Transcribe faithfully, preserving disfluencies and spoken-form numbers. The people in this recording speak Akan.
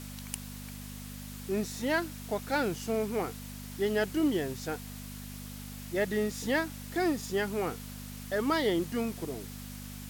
Nsia kɔka nson ho a yenya du mmiɛnsa. Yɛde nsia ka nsia ho a ɛma yɛn du nkron.